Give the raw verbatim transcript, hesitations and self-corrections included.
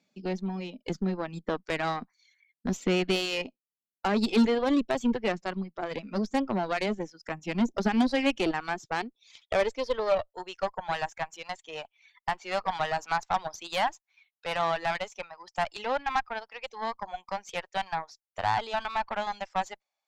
digo, es muy, es muy bonito, pero no sé, de... Ay, el de Dua Lipa siento que va a estar muy padre. Me gustan como varias de sus canciones. O sea, no soy de que la más fan. La verdad es que yo solo ubico como las canciones que han sido como las más famosillas, pero la verdad es que me gusta. Y luego no me acuerdo, creo que tuvo como un concierto en Australia, o no me acuerdo dónde fue hace